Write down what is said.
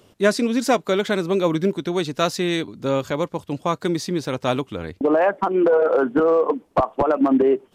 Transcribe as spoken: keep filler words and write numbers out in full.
یاسین وزیر صاحب کله شان زمنګ اوریدونکو ته وایي چې تاسو د خیبر پختونخوا کومې سیمې سره تعلق لرئ؟ ولایت هم زه په خپل باندې